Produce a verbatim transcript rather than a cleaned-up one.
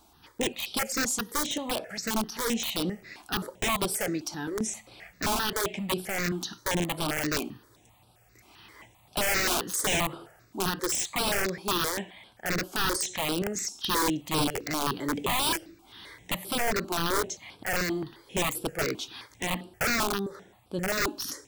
which gives us a visual representation of all the semitones and how they can be found on the violin. Uh, so we have the scroll here and the four strings, G, D, A and E, the fingerboard, and here's the bridge. And all the notes